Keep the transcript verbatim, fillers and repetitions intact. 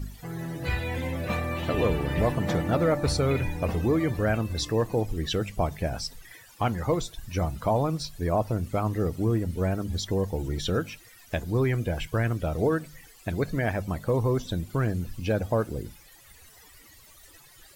Hello, and welcome to another episode of the William Branham Historical Research Podcast. I'm your host, John Collins, the author and founder of William Branham Historical Research at william dash branham dot org, and with me I have my co-host and friend, Jed Hartley.